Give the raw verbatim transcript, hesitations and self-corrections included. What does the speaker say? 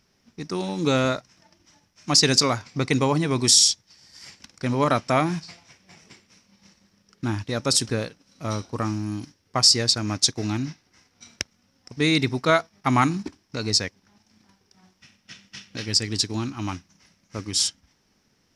itu enggak, masih ada celah. Bagian bawahnya bagus, bagian bawah rata. Nah di atas juga uh, kurang pas ya sama cekungan, tapi dibuka aman, nggak gesek, nggak gesek di cekungan, aman, bagus.